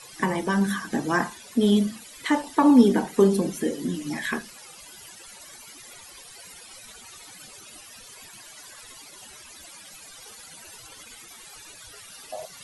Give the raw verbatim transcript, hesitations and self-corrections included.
อะไรบ้างคะแบบว่ามีถ้าต้องมีแบบคนส่งเสริมอย่างเงี้ยค่ะ